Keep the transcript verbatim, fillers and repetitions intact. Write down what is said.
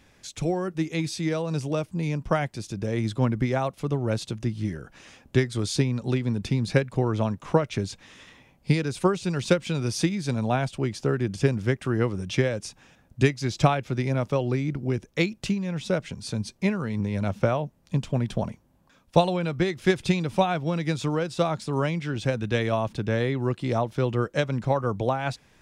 He's tore the A C L in his left knee in practice today. He's going to be out for the rest of the year. Diggs was seen leaving the team's headquarters on crutches. He had his first interception of the season in last week's thirty to ten victory over the Jets. Diggs is tied for the N F L lead with eighteen interceptions since entering the N F L in twenty twenty. Following a big fifteen to five win against the Red Sox, the Rangers had the day off today. Rookie outfielder Evan Carter Blast